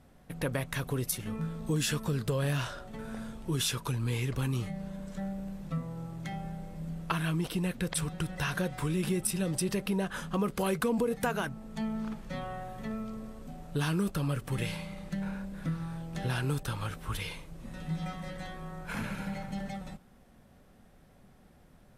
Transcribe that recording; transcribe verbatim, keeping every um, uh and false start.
একটা ব্যাখ্যা করেছিল, ওই সকল দয়া, ওই সকল মেহেরবানি। আর আমি কিনা একটা ছোট্ট তাগাদ ভুলে গিয়েছিলাম, যেটা কিনা আমার পয়গম্বরের তাগাদ। লানত আমার পুরে, লানত আমার পুরে।